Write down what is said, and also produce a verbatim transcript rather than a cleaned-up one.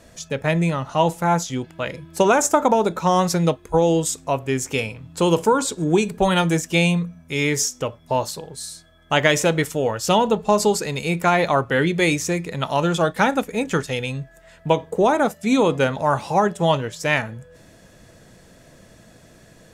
depending on how fast you play. So let's talk about the cons and the pros of this game. So the first weak point of this game is the puzzles. Like I said before, some of the puzzles in Ikai are very basic and others are kind of entertaining, but quite a few of them are hard to understand.